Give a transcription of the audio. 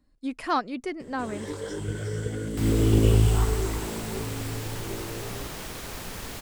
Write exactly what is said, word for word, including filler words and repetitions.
You can't. You didn't know him.